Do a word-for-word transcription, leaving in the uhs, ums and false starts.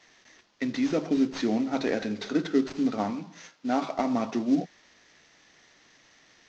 In dieser Position hatte er den dritthöchsten Rang nach Ahmadu